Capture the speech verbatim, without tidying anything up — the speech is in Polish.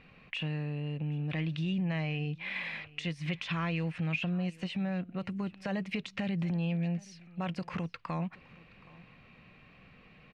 czy religijnej, czy zwyczajów, no, że my jesteśmy, bo to były zaledwie cztery dni, więc bardzo krótko.